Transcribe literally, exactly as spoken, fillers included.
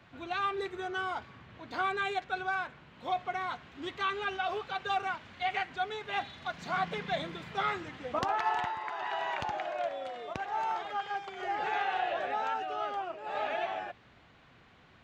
गुलाम लिख देना, उठाना ये तलवार, खोपड़ा निकालना लहू का दर्रा, एक एक जमीन पे और छाती पे हिंदुस्तान लिख देना।